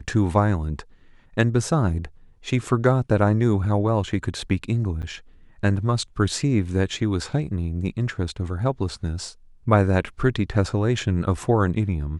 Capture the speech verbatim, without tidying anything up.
too violent, and beside, she forgot that I knew how well she could speak English, and must perceive that she was heightening the interest of her helplessness by that pretty tessellation of foreign idiom